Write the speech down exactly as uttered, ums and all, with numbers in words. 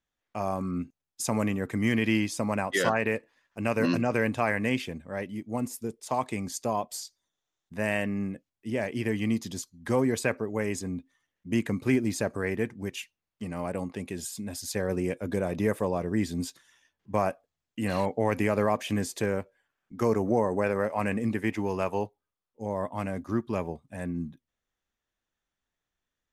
um, someone in your community, someone outside yeah. it, another mm. another entire nation, right? You, once the talking stops, then yeah, either you need to just go your separate ways and be completely separated, which, you know, I don't think is necessarily a good idea for a lot of reasons, but, you know, or the other option is to go to war, whether on an individual level or on a group level. And